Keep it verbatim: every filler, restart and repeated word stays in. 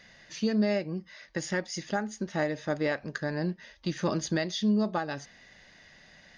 vier Mägen, weshalb sie Pflanzenteile verwerten können, die für uns Menschen nur Ballast sind.